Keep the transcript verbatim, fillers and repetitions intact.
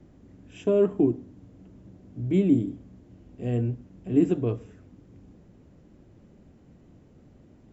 Sherwood Billy and Elizebeth